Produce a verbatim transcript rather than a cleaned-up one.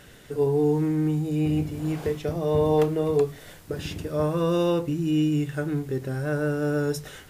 امیدی به جان و مشک آبی هم به دست،